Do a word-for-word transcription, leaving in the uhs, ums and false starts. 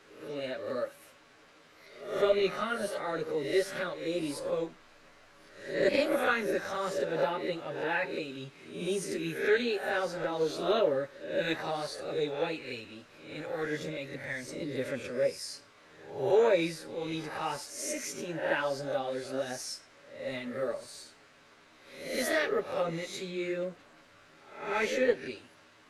at birth. From The Economist article, Discount Babies, quote, the paper finds the cost of adopting a black baby needs to be thirty-eight thousand dollars lower than the cost of a white baby in order to make the parents indifferent to race. Boys will need to cost sixteen thousand dollars less than girls. Is that repugnant to you? Why should it be?